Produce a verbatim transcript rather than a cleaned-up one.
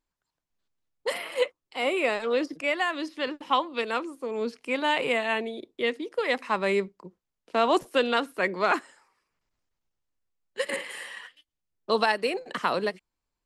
أيوه، المشكلة مش في الحب نفسه، المشكلة يعني يا فيكم يا في حبايبكم، فبُص لنفسك بقى. وبعدين هاقول لك